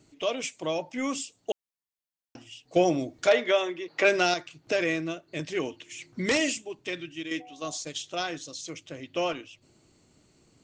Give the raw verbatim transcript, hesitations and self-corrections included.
territórios próprios, como Caingangue, Krenak, Terena, entre outros. Mesmo tendo direitos ancestrais a seus territórios,